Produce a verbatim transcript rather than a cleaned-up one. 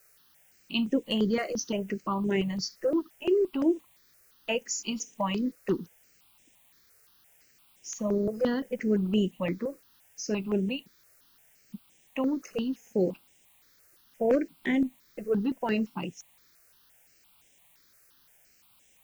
into area is ten to the power minus two into x is zero point two. So here it would be equal to, so it would be two, three, four, four and it would be zero point five.